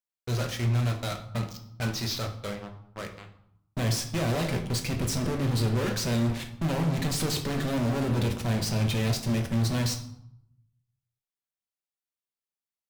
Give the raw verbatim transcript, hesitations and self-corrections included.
There's actually none of that fancy stuff going on right now. Nice. Yeah, I like it. Just keep it simple because it works, and you know you can still sprinkle in a little bit of client-side J S to make things nice.